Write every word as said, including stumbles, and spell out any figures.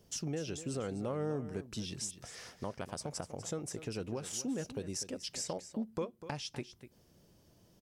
Soumet, je suis un humble pigiste. Donc, la façon que ça fonctionne, c'est que je dois soumettre des sketchs qui sont ou pas achetés.